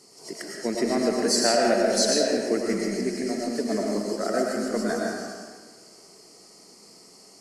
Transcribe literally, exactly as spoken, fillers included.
continuando a pressare l'avversario con colpi nitidi che non potevano procurare alcun problema.